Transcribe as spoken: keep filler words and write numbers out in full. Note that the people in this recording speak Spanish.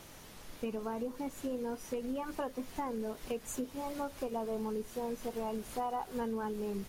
Pero varios vecinos seguían protestando, exigiendo que la demolición se realizara manualmente.